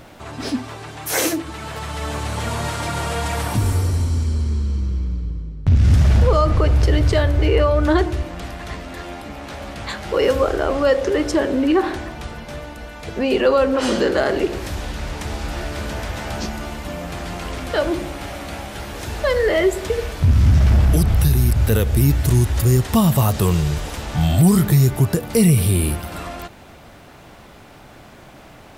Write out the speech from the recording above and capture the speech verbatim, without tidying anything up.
කොච්චර චණ්ඩිය වුණත් ඔය බලව ඇතුලේ චණ්ඩිය වීරවර්ණ මුදලාලි උත්තරීතර පීතෘත්වය පාවා දුන් මුර්ගයෙකුට එරෙහි